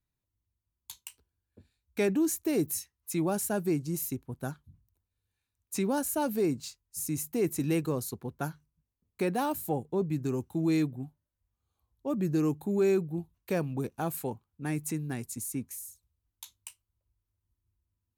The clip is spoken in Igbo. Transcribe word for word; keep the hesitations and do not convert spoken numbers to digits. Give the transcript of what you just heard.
Kedu steeti Tiwa Savage si pụta? Tiwa Savage si steeti Lagos pụta. Kedu afọ o bidoro kụwa egwu? O bidoro kụwa egwu kemgbe afọ nineteen ninety-six.